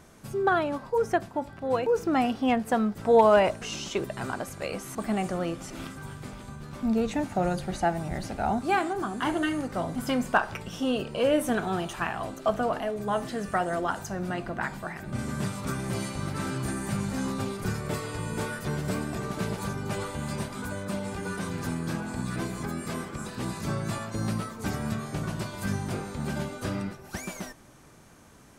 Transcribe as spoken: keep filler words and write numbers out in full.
Smile. Who's a good boy? Who's my handsome boy? Shoot, I'm out of space. What can I delete? Engagement photos were seven years ago. Yeah, I'm a mom. I have a nine-week-old. His name's Buck. He is an only child, although I loved his brother a lot, so I might go back for him.